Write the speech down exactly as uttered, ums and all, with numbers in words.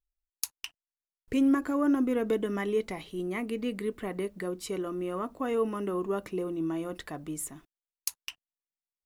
Piny ma kawuono biro bedo maliet ahinya gi digri pradek gi auchiel omiyo wakwayou mondo urwak lewni mayot kabisa.